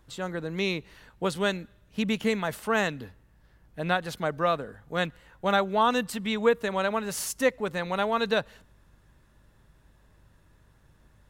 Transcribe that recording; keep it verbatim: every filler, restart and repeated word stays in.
younger than me, was when he became my friend and not just my brother. When, when I wanted to be with him, when I wanted to stick with him, when I wanted to